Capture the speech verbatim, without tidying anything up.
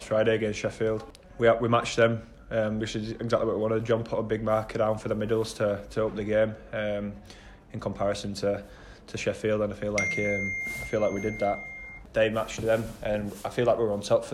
Friday against Sheffield. We we matched them, um, which is exactly what we wanted. John put a big marker down for the middles to to up the game um, in comparison to, to Sheffield, and I feel like um, I feel like we did that. They matched them, and I feel like we were on top for